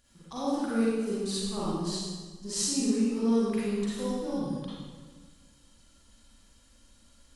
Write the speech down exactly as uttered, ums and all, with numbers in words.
All the great things promised, the scenery alone came to fulfillment.